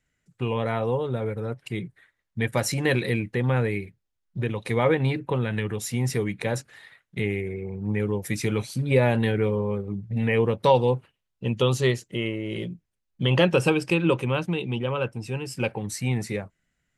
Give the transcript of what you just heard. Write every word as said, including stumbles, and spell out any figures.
explorado, la verdad que me fascina el, el tema de, de lo que va a venir con la neurociencia, ubicás, eh, neurofisiología, neuro, neuro todo. Entonces, eh, me encanta, ¿sabes qué? Lo que más me, me llama la atención es la conciencia.